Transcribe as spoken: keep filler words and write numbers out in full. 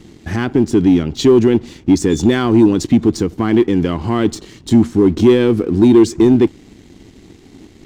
happened to the young children. He says now he wants people to find it in their hearts to forgive leaders in the